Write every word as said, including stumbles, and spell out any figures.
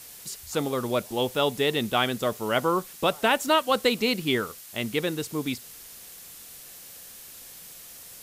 similar to what Blofeld did in Diamonds Are Forever, but that's not what they did here. And given this movie's